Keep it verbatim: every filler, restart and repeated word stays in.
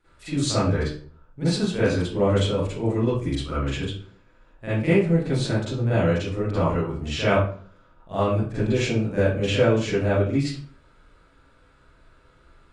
A few Sundays, Missus Pheasant brought herself to overlook these blemishes, and gave her consent to the marriage of her daughter with Michel, on condition that Michel should have at least